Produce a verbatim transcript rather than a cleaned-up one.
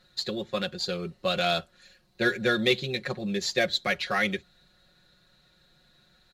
Still a fun episode, but uh, they're they're making a couple missteps by trying to